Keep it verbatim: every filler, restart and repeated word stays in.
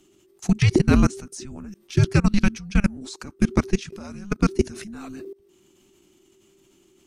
Fuggiti dalla stazione, cercano di raggiungere Mosca per partecipare alla partita finale.